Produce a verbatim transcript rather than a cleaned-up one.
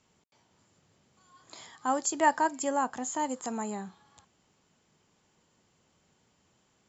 а у тебя как дела красавица моя